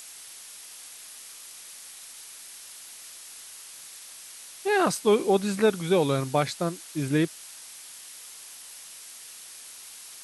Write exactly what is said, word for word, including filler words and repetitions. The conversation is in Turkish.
Ya aslında o, o diziler güzel oluyor. Yani baştan izleyip